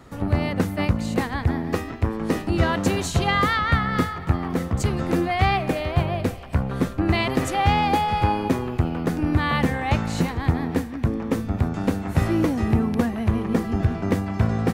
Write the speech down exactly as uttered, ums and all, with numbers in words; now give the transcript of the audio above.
With affection, you're too shy to convey. Meditate my direction. Feel your way.